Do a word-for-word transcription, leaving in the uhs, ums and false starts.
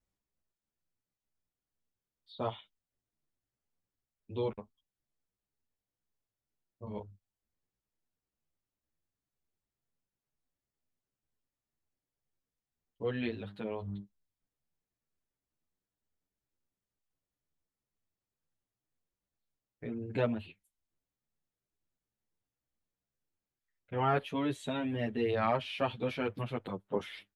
صح. دورك. اه. قول لي الاختيارات. الجمل. كم عدد شهور السنة الميلادية؟ عشرة، حداشر، اتناشر، تلتاشر؟